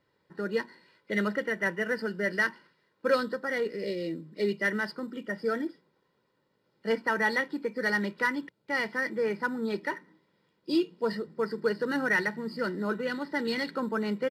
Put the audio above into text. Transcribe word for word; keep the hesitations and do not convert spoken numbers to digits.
tenemos que tratar de resolverla pronto para eh, evitar más complicaciones, restaurar la arquitectura, la mecánica de esa, de esa muñeca y, pues, por supuesto, mejorar la función. No olvidemos también el componente